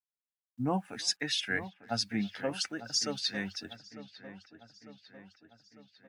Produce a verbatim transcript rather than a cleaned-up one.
Norfolk's history has been closely associated